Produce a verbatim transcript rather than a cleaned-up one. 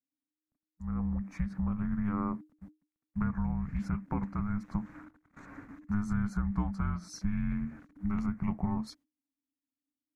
Me da muchísima alegría verlo y ser parte de esto. Desde ese entonces y desde que lo conocí.